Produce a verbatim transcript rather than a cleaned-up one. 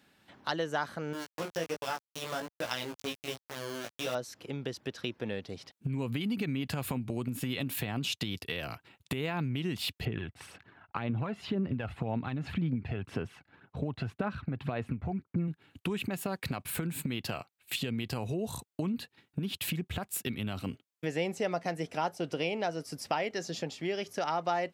alle Sachen untergebracht, die man für einen täglichen Kiosk-Imbissbetrieb benötigt. Nur wenige Meter vom Bodensee entfernt steht er, der Milchpilz. Ein Häuschen in der Form eines Fliegenpilzes. Rotes Dach mit weißen Punkten, Durchmesser knapp fünf Meter, vier Meter hoch und nicht viel Platz im Inneren. Wir sehen es hier, man kann sich gerade so drehen, also zu zweit ist es schon schwierig zu arbeiten.